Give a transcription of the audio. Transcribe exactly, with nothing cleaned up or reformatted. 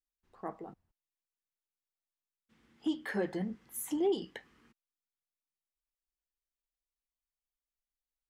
problem. He couldn't sleep.